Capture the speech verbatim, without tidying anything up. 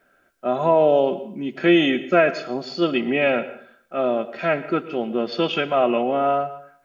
然后你可以在城市里面呃看各种的车水马龙啊，